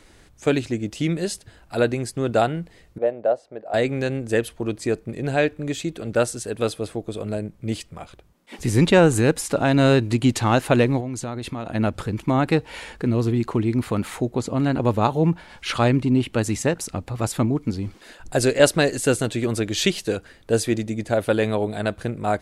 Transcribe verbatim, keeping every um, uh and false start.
völlig legitim ist, allerdings nur dann, wenn das mit eigenen, selbstproduzierten Inhalten geschieht, und das ist etwas, was Focus Online nicht macht. Sie sind ja selbst eine Digitalverlängerung, sage ich mal, einer Printmarke, genauso wie die Kollegen von Focus Online. Aber warum schreiben die nicht bei sich selbst ab? Was vermuten Sie? Also erstmal ist das natürlich unsere Geschichte, dass wir die Digitalverlängerung einer Printmarke